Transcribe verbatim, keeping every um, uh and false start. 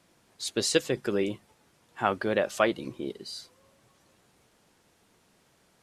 Specifically, how good at fighting he is.